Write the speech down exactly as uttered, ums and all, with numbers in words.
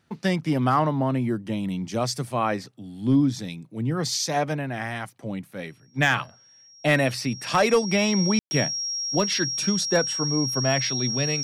don't think the amount of money you're gaining justifies losing when you're a seven and a half point favorite. Now, yeah. N F C title game weekend. Once you're two steps removed from actually winning,